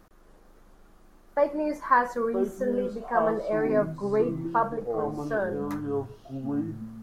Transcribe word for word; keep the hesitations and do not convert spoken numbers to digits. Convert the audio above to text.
Fake news has recently become an area of great public concern.